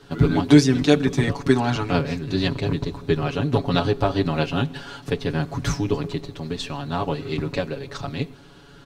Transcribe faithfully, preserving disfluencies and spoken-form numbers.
Un peu le moins deuxième tôt. câble était coupé dans la jungle. Ah ouais, le deuxième câble était coupé dans la jungle, donc on a réparé dans la jungle. En fait, il y avait un coup de foudre qui était tombé sur un arbre et, et le câble avait cramé.